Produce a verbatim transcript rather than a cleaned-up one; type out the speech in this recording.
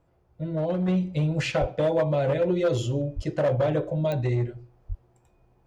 Um homem em um chapéu amarelo e azul que trabalha com madeira.